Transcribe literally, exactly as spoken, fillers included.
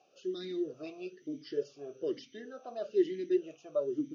otrzymają wynik przez poczty, natomiast jeżeli będzie trzeba uzupełnić